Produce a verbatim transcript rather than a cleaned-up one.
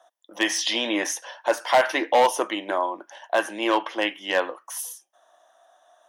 This genius has partly also been known as Neoplagiellus.